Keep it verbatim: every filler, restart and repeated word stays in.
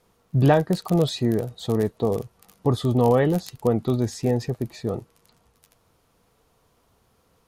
Blanca es conocida, sobre todo, por sus novelas y cuentos de ciencia ficción.